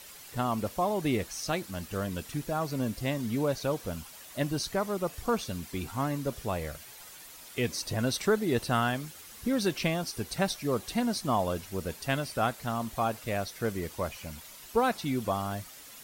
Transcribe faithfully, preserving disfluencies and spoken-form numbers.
dot com to follow the excitement during the two thousand ten U S Open and discover the person behind the player. It's tennis trivia time. Here's a chance to test your tennis knowledge with a tennis dot com podcast trivia question. Brought to you by